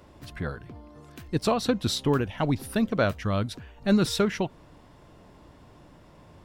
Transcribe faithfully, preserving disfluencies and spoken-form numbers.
its purity. It's also distorted how we think about drugs and the social